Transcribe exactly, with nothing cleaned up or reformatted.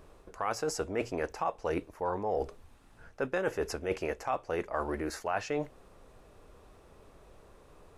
The process of making a top plate for a mold. The benefits of making a top plate are reduced flashing,